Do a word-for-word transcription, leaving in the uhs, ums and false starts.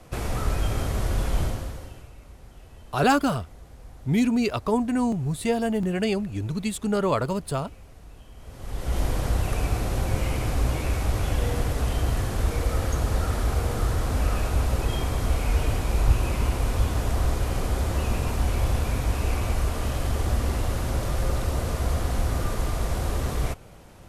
అలాగా! మీరు మీ ఎకౌంటును మూసేయాలనే నిర్ణయం ఎందుకు తీసుకున్నారో అడగవచ్చా?